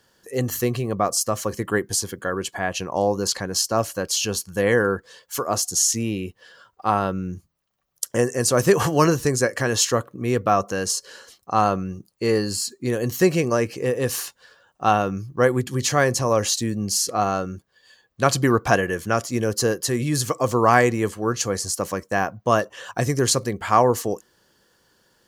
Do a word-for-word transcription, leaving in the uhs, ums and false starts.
in thinking about stuff like the Great Pacific Garbage Patch and all this kind of stuff that's just there for us to see. Um, and, and so I think one of the things that kind of struck me about this um, is, you know, in thinking like if, um, right, we, we try and tell our students um, not to be repetitive, not to, you know, to, to use a variety of word choice and stuff like that. But I think there's something powerful